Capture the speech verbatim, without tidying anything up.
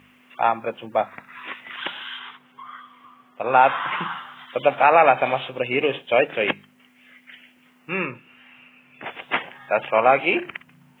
Kampret sumpah. Telat. Tetap kalah lah sama superhero coy coy. Hmm. Kita scroll lagi.